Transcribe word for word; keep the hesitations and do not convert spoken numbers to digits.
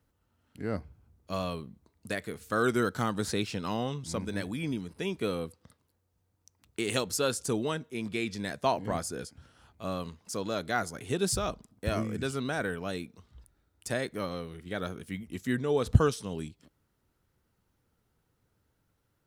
Yeah. Uh, that could further a conversation on something mm-hmm. that we didn't even think of. It helps us to, one, engage in that thought yeah. process. Um, so, look, guys, like, hit us up. Yeah, it doesn't matter. Like, tag. Uh, if you gotta, if you if you know us personally,